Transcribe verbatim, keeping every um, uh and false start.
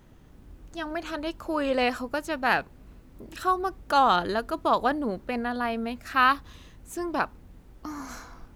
ยังไม่ทันได้คุยเลยเขาก็จะแบบเข้ามากอดแล้วก็บอกว่าหนูเป็นอะไรไหมคะซึ่งแบบ